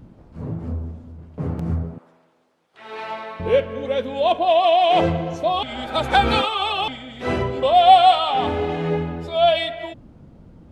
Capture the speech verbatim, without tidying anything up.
Eppure dopo sono castello, ma sei tu